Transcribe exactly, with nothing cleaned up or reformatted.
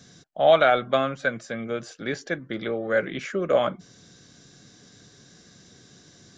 All albums and singles listed below were issued on